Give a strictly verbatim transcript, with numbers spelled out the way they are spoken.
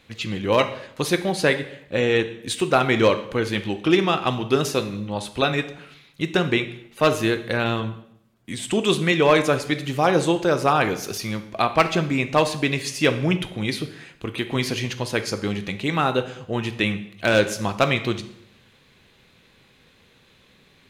melhor, você consegue é, estudar melhor, por exemplo, o clima, a mudança no nosso planeta e também fazer é, estudos melhores a respeito de várias outras áreas. Assim, a parte ambiental se beneficia muito com isso, porque com isso a gente consegue saber onde tem queimada, onde tem é, desmatamento, onde